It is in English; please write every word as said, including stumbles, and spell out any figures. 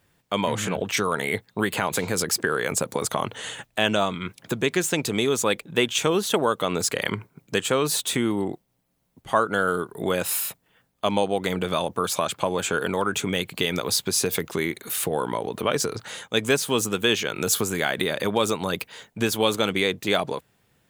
emotional mm-hmm. journey recounting his experience at BlizzCon. And um, the biggest thing to me was like they chose to work on this game. They chose to partner with a mobile game developer slash publisher in order to make a game that was specifically for mobile devices. Like this was the vision. This was the idea. It wasn't like this was going to be a Diablo.